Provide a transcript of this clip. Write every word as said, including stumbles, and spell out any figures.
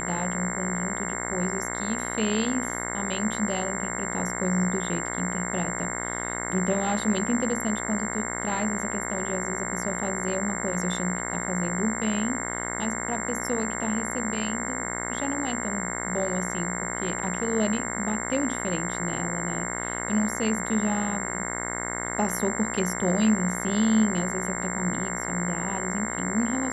tá? De um conjunto de coisas que fez a mente dela interpretar as coisas do jeito que interpreta. Então, eu acho muito interessante quando tu traz essa questão de, às vezes, a pessoa fazer uma coisa achando que tá fazendo o bem, mas pra pessoa que tá recebendo já não é tão bom assim, porque aquilo ali bateu diferente nela, né? Eu não sei se tu já passou por questões assim, às vezes até com amigos, familiares, enfim, em relação